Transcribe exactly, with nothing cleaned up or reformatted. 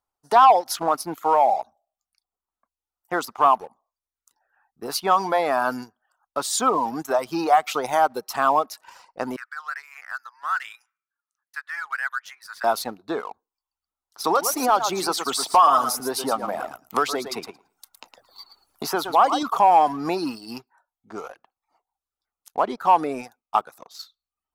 doubts once and for all. Here's the problem. This young man assumed that he actually had the talent and the ability and the money to do whatever Jesus asked him to do. So let's, let's see how, how Jesus, Jesus responds to this young, young man. man. Verse eighteen. He says, why do you call me good? Why do you call me agathos?